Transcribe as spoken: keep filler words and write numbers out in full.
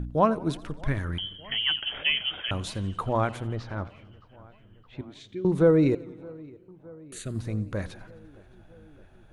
While it was preparing, house and inquired for Miss Howard. She was still very ill. Something better.